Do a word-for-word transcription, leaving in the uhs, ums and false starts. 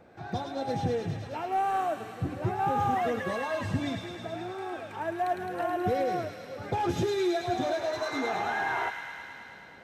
বাংলাদেশের সুন্দর গলায় সুইপ বর্ষি একটা জোরে করে দাঁড়িয়ে